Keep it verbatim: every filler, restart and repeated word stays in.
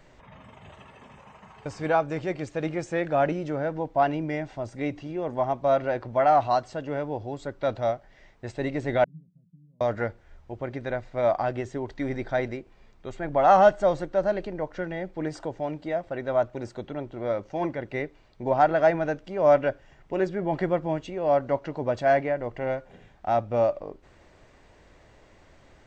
तस्वीर आप देखिए किस तरीके से गाड़ी जो है वो पानी में फंस गई थी और वहां पर एक बड़ा हादसा जो है वो हो सकता था। जिस तरीके से गाड़ी और ऊपर की तरफ आगे से उठती हुई दिखाई दी तो उसमें एक बड़ा हादसा हो सकता था, लेकिन डॉक्टर ने पुलिस को फ़ोन किया, फरीदाबाद पुलिस को तुरंत फ़ोन करके गुहार लगाई, मदद की और पुलिस भी मौके पर पहुंची और डॉक्टर को बचाया गया। डॉक्टर अब